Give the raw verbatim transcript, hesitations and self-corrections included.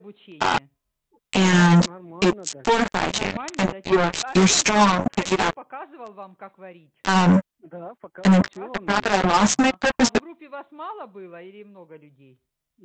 обучение. And it's fortified you. And you're, you're strong. You have, показывал вам, как варить. Um, and it's not that I lost my purpose. В группе вас мало было или много людей?